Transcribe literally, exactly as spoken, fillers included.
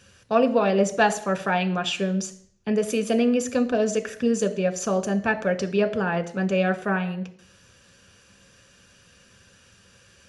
Olive oil is best for frying mushrooms, and the seasoning is composed exclusively of salt and pepper to be applied when they are frying.